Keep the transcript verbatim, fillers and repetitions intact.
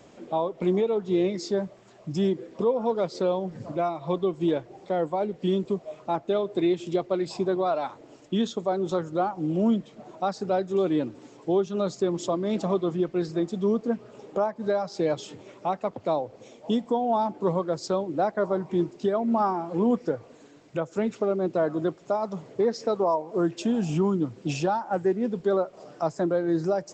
a primeira audiência de prorrogação da rodovia Carvalho Pinto até o trecho de Aparecida Guará. Isso vai nos ajudar muito a cidade de Lorena. Hoje nós temos somente a rodovia Presidente Dutra para que dê acesso à capital. E com a prorrogação da Carvalho Pinto, que é uma luta da Frente Parlamentar do deputado estadual Ortiz Júnior, já aderido pela Assembleia Legislativa,